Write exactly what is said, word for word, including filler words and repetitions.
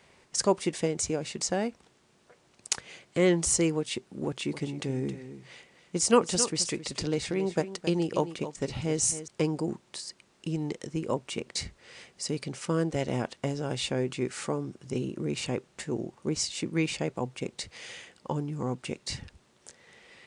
sculptured fancy, I should say, and see what you, what you what can you do. do. It's not it's just not restricted, restricted to lettering, to lettering but, but any, any object, object that has, has angles in the object. So you can find that out as I showed you from the reshape tool, reshape object on your object.